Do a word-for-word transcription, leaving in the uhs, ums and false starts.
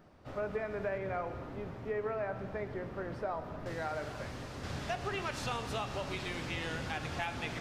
But at the end of the day, you know, you, you really have to think for yourself and figure out everything. That pretty much sums up what we do here at the Cabinet Maker